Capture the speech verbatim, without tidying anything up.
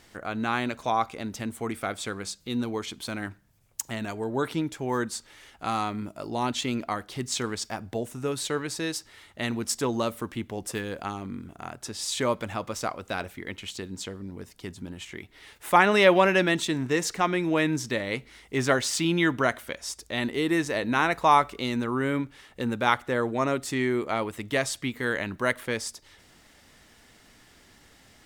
a nine o'clock and ten forty-five service in the worship center. And uh, we're working towards um, launching our kids service at both of those services, and would still love for people to um, uh, to show up and help us out with that if you're interested in serving with kids ministry. Finally, I wanted to mention this coming Wednesday is our senior breakfast, and it is at nine o'clock in the room in the back there, one oh two, uh, with a guest speaker and breakfast.